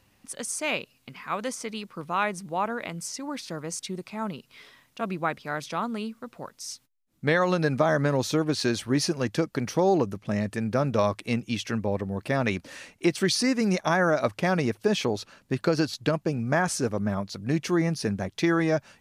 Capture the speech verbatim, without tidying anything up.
a say in how the city provides water and sewer service to the county. W Y P R's John Lee reports. Maryland Environmental Services recently took control of the plant in Dundalk in eastern Baltimore County. It's receiving the ire of county officials because it's dumping massive amounts of nutrients and bacteria